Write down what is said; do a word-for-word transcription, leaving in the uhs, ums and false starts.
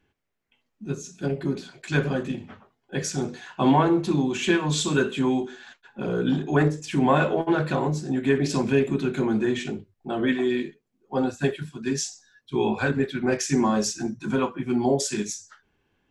That's very good, clever idea. Excellent. I want to share also that you uh, went through my own accounts and you gave me some very good recommendation. And I really want to thank you for this to help me to maximize and develop even more sales.